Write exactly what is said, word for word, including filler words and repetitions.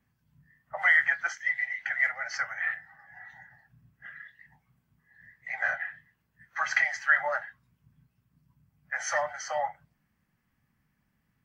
I'm gonna go get this D V D. Can I get a minute seven? Hey man, First Kings three one. And song to song.